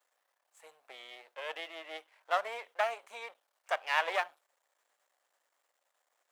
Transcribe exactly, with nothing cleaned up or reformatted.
สิ้นปีเออดีดีดีแล้วนี่ได้ที่จัดงานหรือยัง